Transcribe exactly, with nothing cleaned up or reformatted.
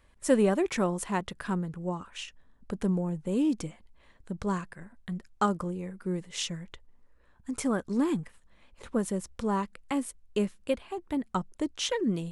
So the other trolls had to come and wash, but the more they did, the blacker and uglier grew the shirt, until at length it was as black as if it had been up the chimney.